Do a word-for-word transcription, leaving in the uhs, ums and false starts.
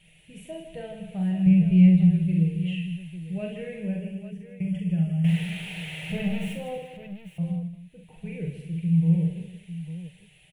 He sat down finally at the edge of the village, wondering whether he was going to die, when he saw the queerest looking boy.